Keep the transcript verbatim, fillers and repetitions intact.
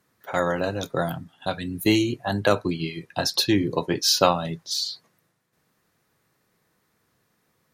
parallelogram having V and W as two of its sides.